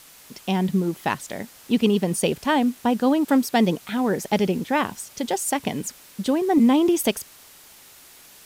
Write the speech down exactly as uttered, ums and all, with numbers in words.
and move faster. You can even save time by going from spending hours editing drafts to just seconds. Join the ninety-six